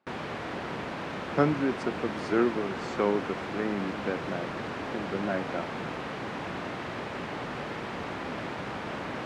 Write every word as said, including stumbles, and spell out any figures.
Hundreds of observers saw the flames that night in the night after.